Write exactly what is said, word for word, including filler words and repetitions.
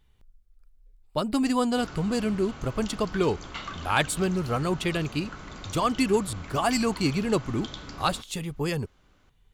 పంతొమ్మిది వందల తొంభై రెండు ప్రపంచ కప్లో బ్యాట్స్మెన్ను రన్ అవుట్ చేయడానికి జాంటీ రోడ్స్ గాలిలోకి ఎగిరినప్పుడు ఆశ్చర్యపోయాను.